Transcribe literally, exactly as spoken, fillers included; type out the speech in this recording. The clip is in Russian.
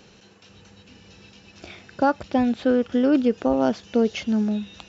как танцуют люди по восточному